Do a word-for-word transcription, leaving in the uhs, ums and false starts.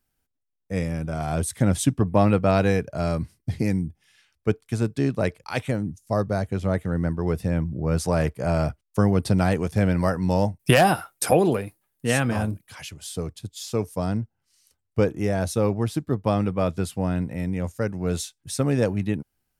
And uh, I was kind of super bummed about it. Um, and but because a dude like I can far back as I can remember with him was like uh, Fernwood Tonight with him and Martin Mull. Yeah, totally. Yeah, so, man. Oh gosh, it was so it's so fun. But yeah, so we're super bummed about this one. And you know, Fred was somebody that we didn't